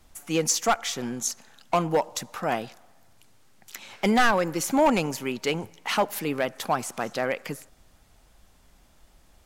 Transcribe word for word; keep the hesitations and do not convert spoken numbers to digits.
the instructions on what to pray. And now in this morning's reading, helpfully read twice by Derek, because